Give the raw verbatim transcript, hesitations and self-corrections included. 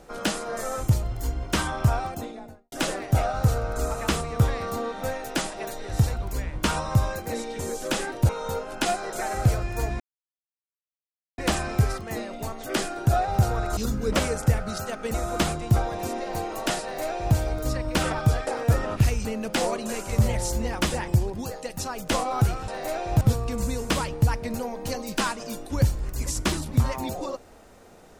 Who it is that be stepping in with me? Check it out. Hating the party, making that snap back with that tight body. Looking real right, like an R. Kelly hottie equipped. Excuse me, let me pull up.